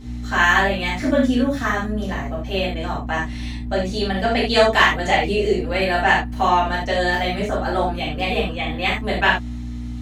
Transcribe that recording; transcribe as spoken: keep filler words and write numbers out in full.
ค้าอะไรเงี้ยคือบางทีลูกค้ามันมีหลายประเภทนึกออกปะบางทีมันก็ไปเกี่ยวกันมาจากที่อื่นเว้ยแล้วแบบพอมาเจออะไรไม่สมอารมณ์อย่างเนี้ยอย่างอย่างเนี้ยเหมือนแบบ